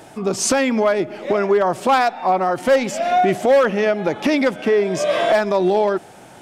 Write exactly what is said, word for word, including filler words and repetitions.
The same way when we are flat on our face before Him, the King of Kings and the Lord.